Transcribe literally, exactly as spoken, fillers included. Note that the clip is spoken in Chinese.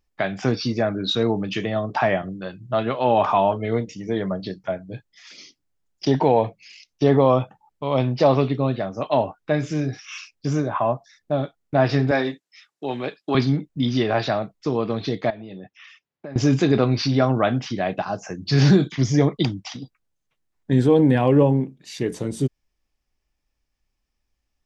感测器这样子，所以我们决定用太阳能。然后就哦好，没问题，这也蛮简单的。结果结果我们教授就跟我讲说，哦，但是就是好，那那现在我们我已经理解他想要做的东西的概念了，但是这个东西要用软体来达成，就是不是用硬体。你说你要用写程式，